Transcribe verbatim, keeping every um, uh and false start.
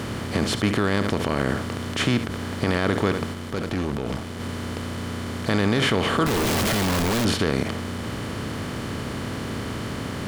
and speaker amplifier, cheap, inadequate, but doable. An initial hurdle came on Wednesday.